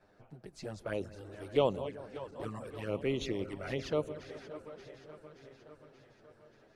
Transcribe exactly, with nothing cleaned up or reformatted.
beziehungsweise in den Regionen. Die Europäische Gemeinschaft